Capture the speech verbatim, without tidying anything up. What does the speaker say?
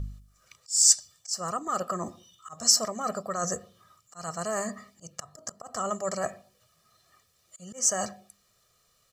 ஸ்வரமாக இருக்கணும், அபஸ்வரமாக இருக்கக்கூடாது. வர வர நீ தப்பு தப்பாக தாளம் போடுற. இல்லை சார்,